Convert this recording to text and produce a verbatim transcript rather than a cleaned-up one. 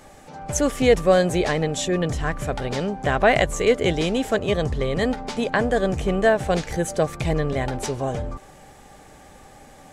Zu viert wollen sie einen schönen Tag verbringen. Dabei erzählt Eleni von ihren Plänen, die anderen Kinder von Christoph kennenlernen zu wollen.